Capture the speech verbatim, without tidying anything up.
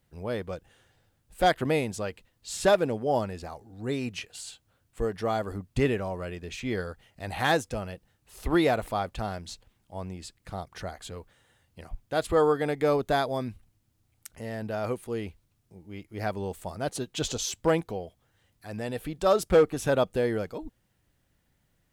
way. But fact remains, like, seven to one is outrageous for a driver who did it already this year and has done it three out of five times on these comp tracks. So, you know, that's where we're going to go with that one. And uh, hopefully we, we have a little fun. That's a, just a sprinkle. And then if he does poke his head up there, you're like, oh,